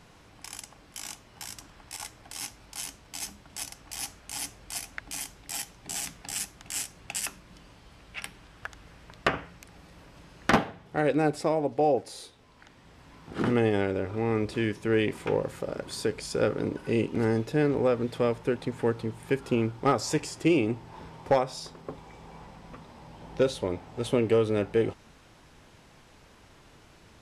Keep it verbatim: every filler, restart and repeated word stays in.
Alright, and that's all the bolts. How many are there? one, two, three, four, five, six, seven, eight, nine, ten, eleven, twelve, thirteen, fourteen, fifteen. Wow, sixteen. Plus this one. This one goes in that big